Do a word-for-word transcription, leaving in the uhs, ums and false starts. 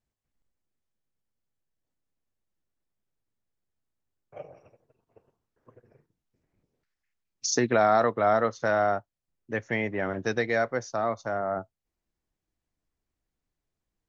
Sí, claro, claro, o sea, definitivamente te queda pesado, o sea,